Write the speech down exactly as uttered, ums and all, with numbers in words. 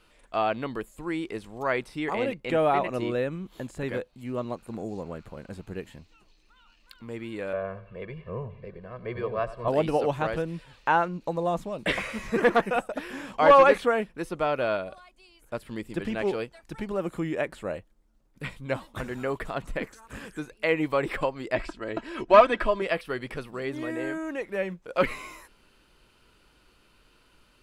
Uh, number three is right here. I'm going to go Infinity. out on a limb and say okay. that you unlock them all on Waypoint as a prediction. Maybe, uh, maybe. Oh, maybe not. Maybe oh. the last one. I wonder what will happen and on the last one. All right, Whoa, so X-Ray. This, this about, uh, that's Promethean Vision, people, actually. Do people ever call you X-Ray? No, under no context does anybody call me X-Ray. Why would they call me X-Ray? Because Ray's my name. New nickname.